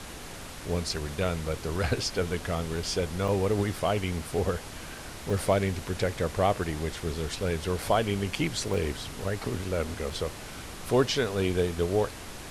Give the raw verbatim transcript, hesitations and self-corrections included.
once they were done, but the rest of the Congress said, no, what are we fighting for? We're fighting to protect our property, which was our slaves. We're fighting to keep slaves. Why couldn't we let them go? So fortunately, they, the war